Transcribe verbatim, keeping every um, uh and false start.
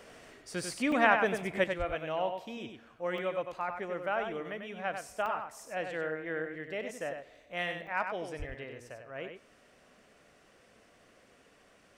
So skew happens because you have a null key, or you have a popular value, or maybe you have stocks as your, your, your data set and apples in your data set, right?